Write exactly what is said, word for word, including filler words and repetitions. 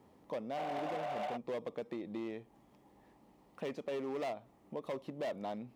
ก่อนหน้านี้ก็ยังเห็นเป็นตัวปกติดีใครจะไปรู้ล่ะว่าเขาคิดแบบนั้น